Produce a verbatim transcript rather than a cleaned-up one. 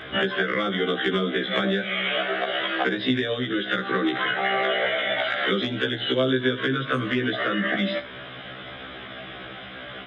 Desde Radio Nacional de España, preside hoy nuestra crónica. Los intelectuales de Atenas también están tristes.